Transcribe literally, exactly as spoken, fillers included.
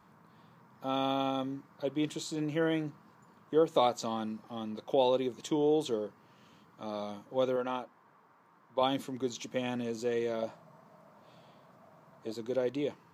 Um, I'd be interested in hearing your thoughts on, on the quality of the tools, or uh, whether or not buying from Goods Japan is a uh, is a good idea.